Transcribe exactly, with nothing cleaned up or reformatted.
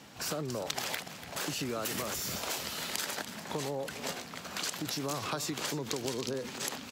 くさんの石があります。この一番端っこのところで